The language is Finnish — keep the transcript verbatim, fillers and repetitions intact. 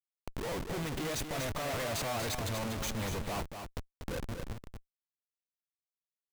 kumminkin Espanja Kanarian saarista, se on yksi niin tota